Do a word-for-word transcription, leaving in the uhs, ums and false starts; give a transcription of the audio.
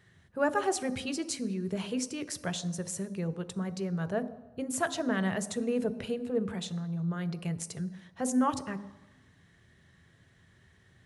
Whoever has repeated to you the hasty expressions of Sir Gilbert, my dear mother, in such a manner as to leave a painful impression on your mind against him, has not acted